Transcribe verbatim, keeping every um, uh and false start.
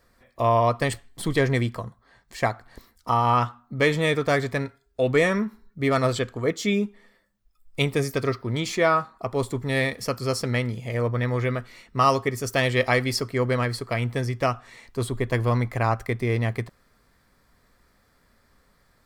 uh, ten súťažný výkon však. A bežne je to tak, že ten objem býva na začiatku väčší, intenzita trošku nižšia a postupne sa to zase mení, hej, lebo nemôžeme, málo kedy sa stane, že aj vysoký objem, aj vysoká intenzita, to sú keď tak veľmi krátke tie nejaké